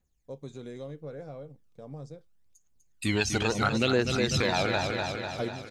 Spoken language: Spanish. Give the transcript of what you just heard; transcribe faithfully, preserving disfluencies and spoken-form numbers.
O pues yo le digo a mi pareja, bueno, ¿qué vamos a hacer? Y ves Y ves, rezándole, rezándole, sí, se se habla, habla, habla, habla, Hay, habla.